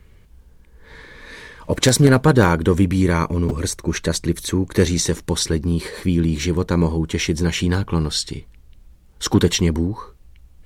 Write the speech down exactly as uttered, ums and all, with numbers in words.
Občas mě napadá, kdo vybírá onu hrstku šťastlivců, kteří se v posledních chvílích života mohou těšit z naší náklonnosti. Skutečně Bůh?